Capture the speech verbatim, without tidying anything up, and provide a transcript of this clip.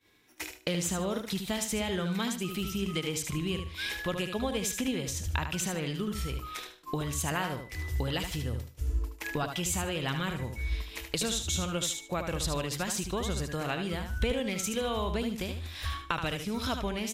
El sabor quizás sea lo más difícil de describir, porque ¿cómo describes a qué sabe el dulce, o el salado, o el ácido, o a qué sabe el amargo? Esos son los cuatro sabores básicos, los de toda la vida, pero en el siglo veinte apareció un japonés